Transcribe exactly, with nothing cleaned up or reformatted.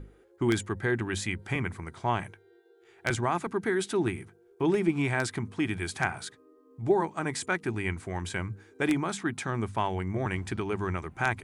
who is prepared to receive payment from the client. As Rafa prepares to leave, believing he has completed his task, Boro unexpectedly informs him that he must return the following morning to deliver another package.